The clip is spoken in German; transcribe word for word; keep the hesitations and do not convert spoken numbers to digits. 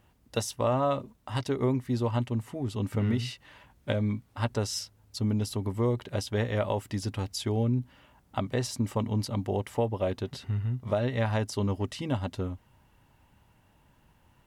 das war, hatte irgendwie so Hand und Fuß. Und für mhm. mich ähm, hat das zumindest so gewirkt, als wäre er auf die Situation am besten von uns an Bord vorbereitet, mhm. weil er halt so eine Routine hatte.